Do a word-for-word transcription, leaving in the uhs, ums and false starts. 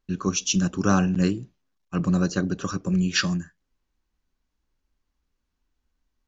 wielkości naturalnej, albo nawet jakby trochę pomniejszone.